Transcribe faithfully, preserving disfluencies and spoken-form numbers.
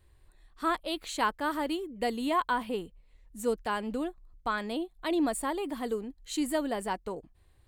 हा एक शाकाहारी दलिया आहे जो तांदूळ, पाने आणि मसाले घालून शिजवला जातो.